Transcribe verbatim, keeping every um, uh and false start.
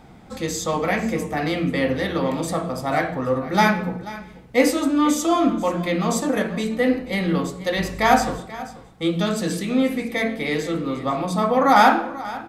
que sobran, que están en verde, lo vamos a pasar a color blanco. Esos no son, porque no se repiten en los tres casos. Entonces significa que esos los vamos a borrar